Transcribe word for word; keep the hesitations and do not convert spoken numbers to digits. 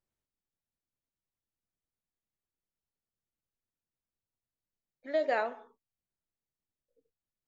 Que legal.